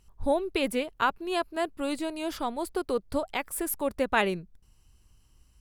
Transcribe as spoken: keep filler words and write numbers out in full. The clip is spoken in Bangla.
হোম পেজে আপনি আপনার প্রয়োজনীয় সমস্ত তথ্য অ্যাক্সেস করতে পারেন।